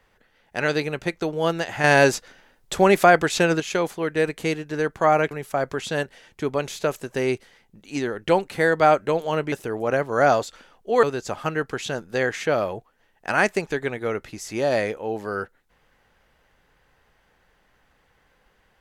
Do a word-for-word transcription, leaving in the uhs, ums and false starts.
And are they going to pick the one that has twenty-five percent of the show floor dedicated to their product, twenty-five percent to a bunch of stuff that they either don't care about, don't want to be with, or whatever else, or that's one hundred percent their show? And I think they're going to go to P C A over